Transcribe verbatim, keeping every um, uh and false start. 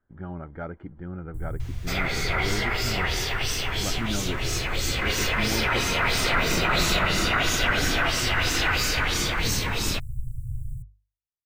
going, I've got to keep doing it, I've got to keep doing it. Let me know that it's more important.